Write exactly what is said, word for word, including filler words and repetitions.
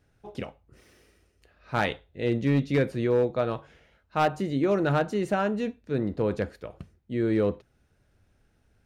キロ。はい。えー、じゅういちがつようかのはちじ、夜のはちじさんじゅっぷんに到着という予定。